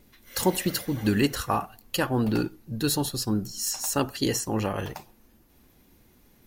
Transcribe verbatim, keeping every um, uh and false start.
trente-huit route de l'Étrat, quarante-deux, deux cent soixante-dix, Saint-Priest-en-Jarget